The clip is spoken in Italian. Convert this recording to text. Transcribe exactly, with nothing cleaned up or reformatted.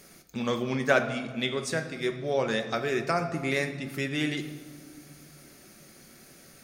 una comunità di negozianti che vuole avere tanti clienti fedeli